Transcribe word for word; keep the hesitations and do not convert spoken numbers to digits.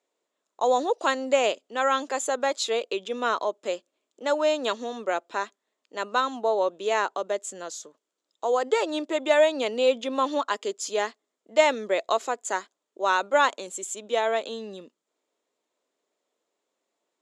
Ɔwɔ ho kwan dɛ n'ara ankasa bɛkyerɛ adwuma a ɔpɛ na wanya ho mbra pa na bammɔ wɔ bea a ɔbɛtena so. Ɔwɔ dɛ nyimpa biara nya n'edwuma ho akatua dɛ mbrɛ ɔfata wɔ aber a nsisi biara nnyim.